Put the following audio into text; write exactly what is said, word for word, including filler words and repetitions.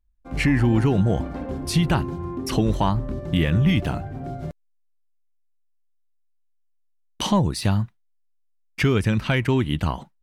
置入肉末、鸡蛋、葱花、盐粒等。泡虾，浙江台州一道